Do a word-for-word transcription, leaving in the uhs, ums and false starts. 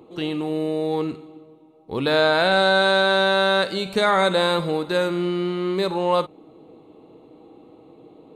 يوقنون أولئك على هدى من ربهم